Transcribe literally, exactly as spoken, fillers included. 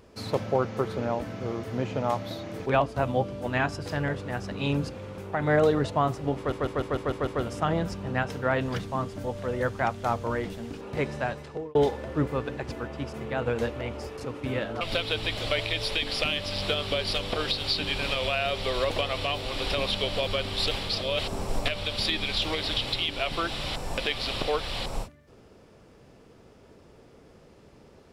support personnel or mission ops. We also have multiple NASA centers, NASA Ames, primarily responsible for, for, for, for, for, for the science, and NASA Dryden responsible for the aircraft operations. It takes that total group of expertise together that makes SOFIA. And sometimes I think that my kids think science is done by some person sitting in a lab or up on a mountain with a telescope all by themselves. So having them see that it's really such a team effort, I think is important.